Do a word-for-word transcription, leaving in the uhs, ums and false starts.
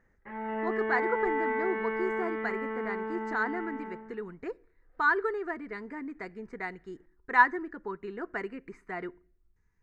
ఒక పరుగు పందెంలో ఒకేసారి పరిగెత్తడానికి చాలా మంది వ్యక్తులు ఉంటే, పాల్గొనేవారి రంగాన్ని తగ్గించడానికి ప్రాథమిక పోటీల్లో పరిగెట్టిస్తారు.